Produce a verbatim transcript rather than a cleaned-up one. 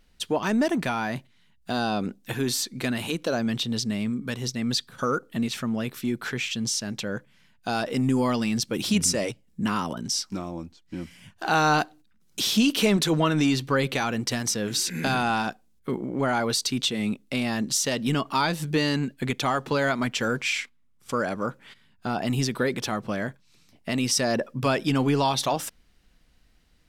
Well, I met a guy um, who's going to hate that I mentioned his name, but his name is Kurt, and he's from Lakeview Christian Center uh, in New Orleans, but he'd mm-hmm. say Nolans. Nolans, yeah. Uh, he came to one of these breakout intensives uh, where I was teaching and said, you know, I've been a guitar player at my church forever, uh, and he's a great guitar player. And he said, but, you know, we lost all th-